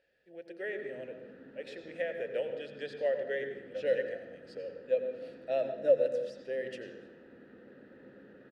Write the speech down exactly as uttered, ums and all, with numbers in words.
With the gravy on it, make sure we have that. Don't just discard the gravy. Sure. That kind of thing, so. Yep. Um, no, that's very true.